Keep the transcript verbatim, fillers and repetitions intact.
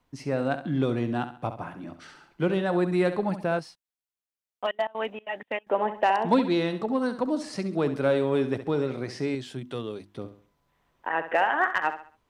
licenciada Lorena Papaño. Lorena, buen día, ¿cómo estás? Hola, buen día, Axel, ¿cómo estás? Muy bien, ¿cómo, cómo se encuentra hoy después del receso y todo esto? Acá, a